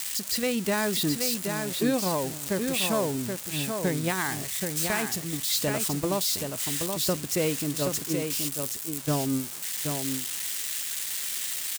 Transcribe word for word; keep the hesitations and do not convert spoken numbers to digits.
tweeduizend euro per persoon per, persoon, per jaar feitelijk moet stellen van belasting. Dus dat betekent dat, dat, betekent dat ik dan... dan